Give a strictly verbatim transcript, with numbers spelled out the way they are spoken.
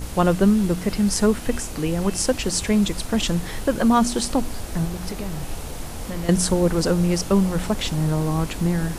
One of them looked at him so fixedly and with such a strange expression that the master stopped and looked again, and then saw it was only his own reflection in a large mirror.